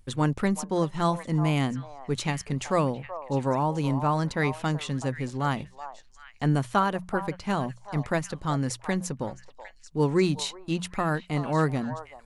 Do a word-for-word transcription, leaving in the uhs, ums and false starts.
There's one principle of health in man which has control over all the involuntary functions of his life, and the thought of perfect health impressed upon this principle will reach each part and organ